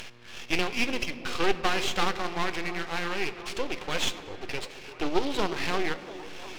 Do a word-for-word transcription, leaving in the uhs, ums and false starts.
You know, even if you could buy stock on margin in your I R A, it would still be questionable because the rules on how your